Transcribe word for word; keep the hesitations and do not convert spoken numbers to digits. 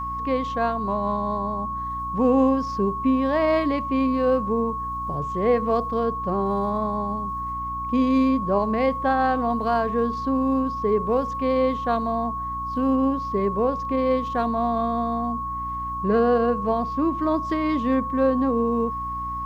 et charmant. Vous soupirez les filles, vous passez votre temps, qui dormait à l'ombrage sous ces bosquets charmants, sous ces bosquets charmants. Le vent soufflant ses jupes nous